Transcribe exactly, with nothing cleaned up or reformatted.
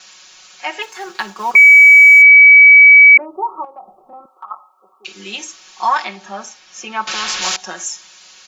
Every time I go, major highlight comes up if it leaves or enters Singapore's waters.